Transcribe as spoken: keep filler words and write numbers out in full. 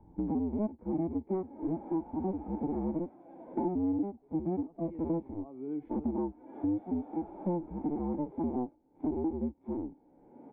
Abi böyle bir şey olmaz.